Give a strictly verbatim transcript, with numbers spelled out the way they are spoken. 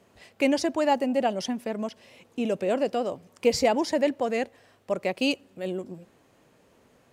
que no se pueda atender a los enfermos y, lo peor de todo, que se abuse del poder, porque aquí el,